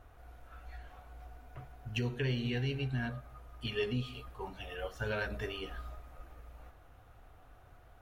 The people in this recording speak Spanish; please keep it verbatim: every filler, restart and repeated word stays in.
yo creí adivinar, y le dije con generosa galantería: